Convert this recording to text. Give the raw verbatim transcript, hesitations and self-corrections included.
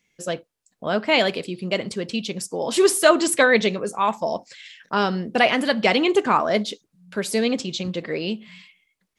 was like, well, okay, like if you can get into a teaching school. She was so discouraging. It was awful. Um, but I ended up getting into college, pursuing a teaching degree.